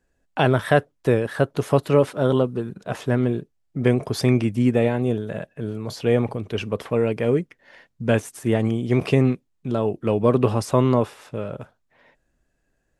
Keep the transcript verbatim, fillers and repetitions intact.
انا خدت خدت فتره في اغلب الافلام ال- بين قوسين جديده، يعني ال- المصريه ما كنتش بتفرج قوي. بس يعني يمكن لو لو برضه هصنف